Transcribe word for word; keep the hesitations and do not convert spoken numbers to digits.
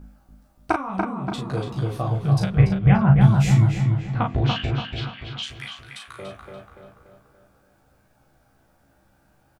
大陆这个地方在北亚地区，它不是。